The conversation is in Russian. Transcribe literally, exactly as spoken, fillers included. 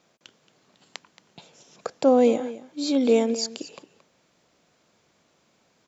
кто я зеленский